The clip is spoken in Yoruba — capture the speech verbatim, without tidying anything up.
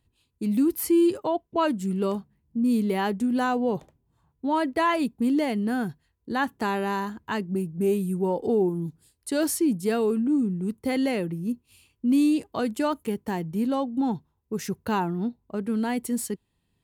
Ìlú tí ó pọ̀ jùlọ ní Ilẹ̀ Adúláwọ̀, wọ́n dá ìpínlẹ̀ náà látara agbègbè ìwọ̀-oòrùn tí ó sì jẹ́ olú-ìlú tẹ́lẹ̀ rí ní ọjọ́ kẹtàdínlọ́gbọ̀n oṣù karùn-ún ọdún nineteen sixty.